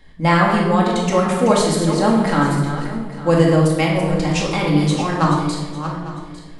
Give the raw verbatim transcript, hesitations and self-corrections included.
Now he wanted to join forces with his own kind, whether those men were potential enemies or not.